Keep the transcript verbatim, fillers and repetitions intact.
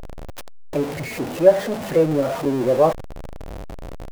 El prestigioso Premio Louis de Box